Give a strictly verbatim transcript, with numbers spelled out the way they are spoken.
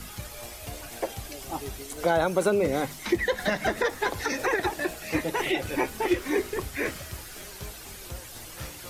काय हम पसंद नहीं है